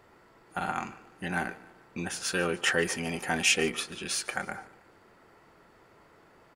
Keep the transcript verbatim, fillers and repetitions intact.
Um, you're not necessarily tracing any kind of shapes. It's just kind of